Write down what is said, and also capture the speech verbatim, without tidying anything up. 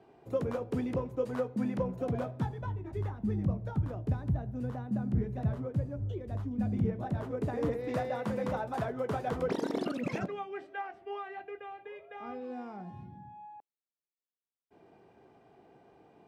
Double up, Willy Bunk, double up, Willy Bunk, double up. Everybody do the dance, Willy Bunk, double up. Dancers do no dance and break on the road. When you hear that tune and behave on the road, time you still a dance when they call on the road, on the road. You know which dance more you do not ding dong. Allah.